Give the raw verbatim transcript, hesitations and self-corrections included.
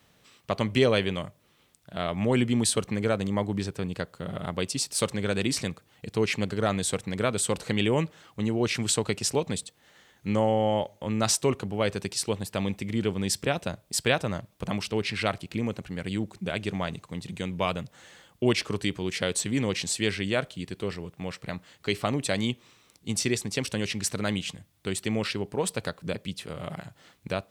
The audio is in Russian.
Потом белое вино. Мой любимый сорт винограда, не могу без этого никак обойтись, это сорт винограда Рислинг. Это очень многогранный сорт винограда, сорт хамелеон. У него очень высокая кислотность, но он настолько бывает, эта кислотность там интегрирована и, спрята, и спрятана, потому что очень жаркий климат, например, юг, да, Германии, какой-нибудь регион Баден. Очень крутые получаются вина, очень свежие, яркие, и ты тоже вот можешь прям кайфануть. Они интересны тем, что они очень гастрономичны. То есть ты можешь его просто как, да, пить, да,